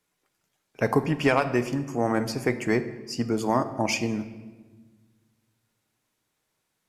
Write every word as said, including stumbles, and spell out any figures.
La copie pirate des films pouvant même s'effectuer, si besoin, en Chine.